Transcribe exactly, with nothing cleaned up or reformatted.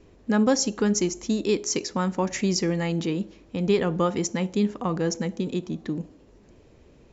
Number sequence is T eight six one four three Zero nine J and Date of birth is nineteenth August nineteen eighty two.